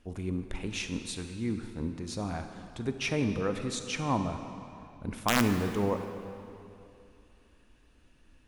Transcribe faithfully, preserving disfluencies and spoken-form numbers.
all the impatience of youth and desire, to the chamber of his charmer, and finding the door